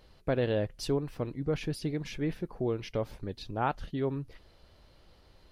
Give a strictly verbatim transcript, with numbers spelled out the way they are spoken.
Bei der Reaktion von überschüssigem Schwefelkohlenstoff mit Natrium